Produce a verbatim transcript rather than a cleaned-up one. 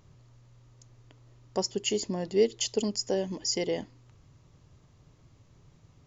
постучись в мою дверь четырнадцатая серия